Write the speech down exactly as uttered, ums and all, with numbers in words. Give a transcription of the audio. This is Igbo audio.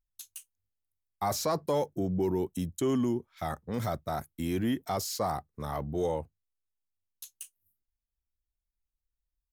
asatọ ugboro itoolu ha nhata iri asaa na abụọ.